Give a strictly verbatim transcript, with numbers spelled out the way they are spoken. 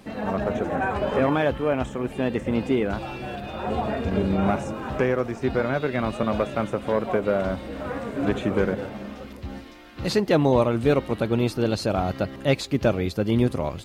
Non la faccio più. E ormai la tua è una soluzione definitiva? Ma spero di sì per me, perché non sono abbastanza forte da decidere. E sentiamo ora il vero protagonista della serata, ex chitarrista di New Trolls.